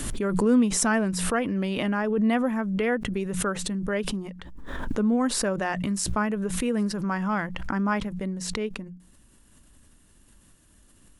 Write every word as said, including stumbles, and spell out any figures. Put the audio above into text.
Your gloomy silence frightened me, and I would never have dared to be the first in breaking it, the more so that, in spite of the feelings of my heart, I might have been mistaken.